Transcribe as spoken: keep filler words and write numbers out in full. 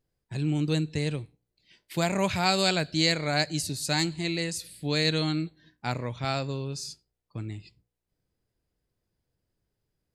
al mundo entero. Fue arrojado a la tierra y sus ángeles fueron arrojados con él.